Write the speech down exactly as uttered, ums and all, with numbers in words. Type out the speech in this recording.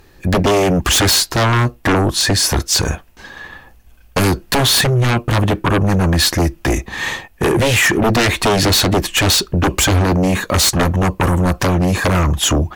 kdy jim přestala tlouci srdce. To si měl pravděpodobně na mysli ty. Víš, lidé chtějí zasadit čas do přehledných a snadno porovnatelných rámců,